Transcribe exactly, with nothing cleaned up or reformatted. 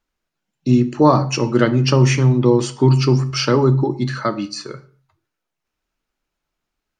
"I płacz ograniczał się do skurczów przełyku i tchawicy."